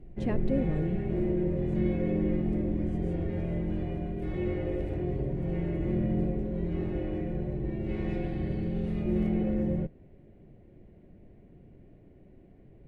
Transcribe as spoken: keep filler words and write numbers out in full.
Chapter one.